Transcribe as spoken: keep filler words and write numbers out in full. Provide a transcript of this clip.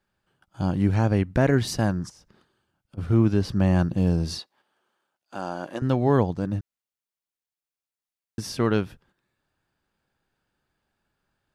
uh, you have a better sense of who this man is uh, in the world, and his sort of